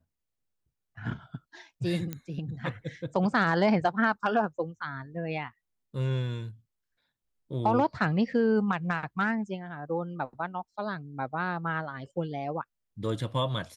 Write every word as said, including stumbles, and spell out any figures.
จริงจริงค่ะสงสารเลยเห็นสภาพเขาแล้วแบบสงสารเลยอ่ะเออโอ้เพราะรถถังนี่คือหมัดหนักมากจริงอะค่ะโดนแบบว่าน็อกฝรั่งแบบว่ามาหลายคนแล้วอ่ะโดยเฉพาะหมัด